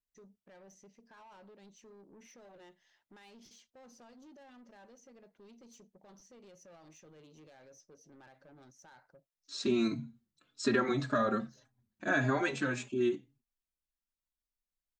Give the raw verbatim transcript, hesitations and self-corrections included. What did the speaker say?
pra você ficar lá durante o, o show, né? Mas, pô, só de dar a entrada ser gratuita, tipo, quanto seria, sei lá, um show da Lady Gaga se fosse no Maracanã, saca? Sim, seria muito caro. É, realmente, eu acho que